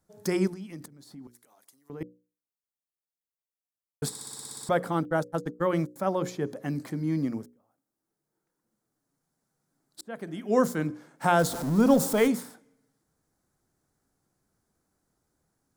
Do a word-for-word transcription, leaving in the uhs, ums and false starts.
daily intimacy with God. Can you relate? By contrast, has a growing fellowship and communion with God. Second, the orphan has little faith